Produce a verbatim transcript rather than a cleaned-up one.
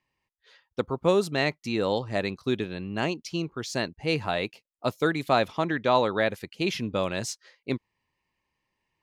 The proposed Mac deal had included a nineteen percent pay hike, a three thousand five hundred dollars ratification bonus,